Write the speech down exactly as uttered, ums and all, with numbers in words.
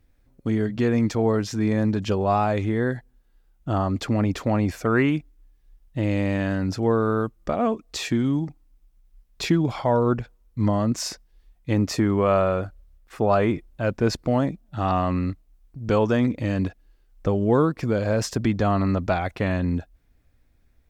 We are getting towards the end of July here, um, twenty twenty-three, and we're about two, two hard months into uh, flight at this point, um, building, and the work that has to be done on the back end